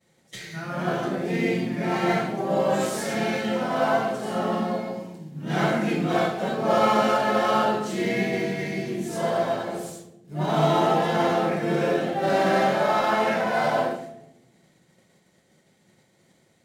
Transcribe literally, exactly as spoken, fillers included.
Nothing can force and atone, nothing but the blood of Jesus. Not a good that I have.